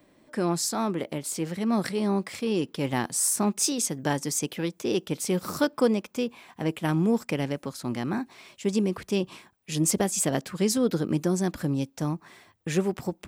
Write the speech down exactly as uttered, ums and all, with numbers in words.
qu'ensemble, elle s'est vraiment réancrée et qu'elle a senti cette base de sécurité et qu'elle s'est reconnectée avec l'amour qu'elle avait pour son gamin, je lui dis, mais écoutez, je ne sais pas si ça va tout résoudre, mais dans un premier temps, je vous propose